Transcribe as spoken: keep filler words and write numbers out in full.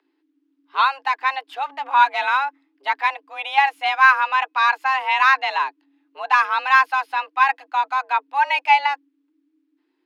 हम तखन क्षुब्ध भ गेलहुँ जखन कुरियर सेवा हमर पार्सल हेरा देलक मुदा हमरा सँ संपर्क क क गप्पो नहि कयलक।